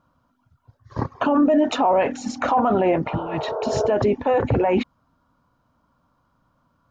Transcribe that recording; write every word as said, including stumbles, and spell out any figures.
Combinatorics is commonly employed to study percolation